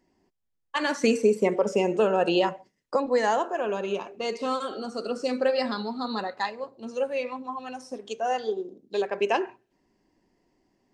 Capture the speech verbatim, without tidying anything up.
Ah, no, sí, sí, cien por ciento lo haría. Con cuidado, pero lo haría. De hecho, nosotros siempre viajamos a Maracaibo. Nosotros vivimos más o menos cerquita del- de la capital.